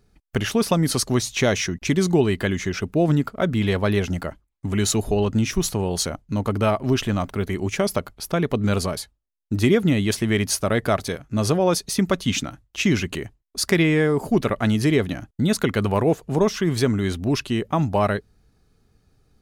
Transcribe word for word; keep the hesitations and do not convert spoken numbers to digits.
Пришлось ломиться сквозь чащу, через голый и колючий шиповник, обилие валежника. В лесу холод не чувствовался, но когда вышли на открытый участок, стали подмерзать. Деревня, если верить старой карте, называлась симпатично — Чижики. Скорее, хутор, а не деревня. Несколько дворов, вросшие в землю избушки, амбары.